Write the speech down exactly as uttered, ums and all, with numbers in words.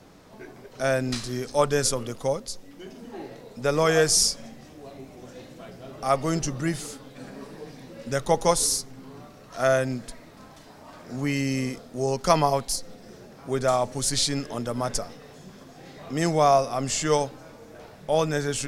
and the orders of the court. The lawyers are going to brief the caucus, and we will come out with our position on the matter. Meanwhile, I'm sure all necessary